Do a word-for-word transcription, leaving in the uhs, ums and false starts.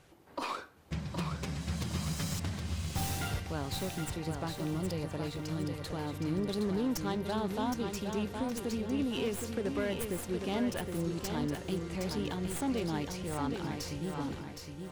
Well, Shortland Street is back on Monday at the later time of twelve noon, but in the meantime, Val Valby T V proves that he really is for the birds this weekend at the new time of eight thirty on Sunday night here on R T E one.